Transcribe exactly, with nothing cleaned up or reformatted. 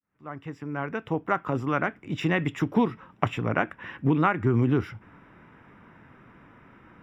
Yapılan kesimlerde toprak kazılarak içine bir çukur açılarak bunlar gömülür.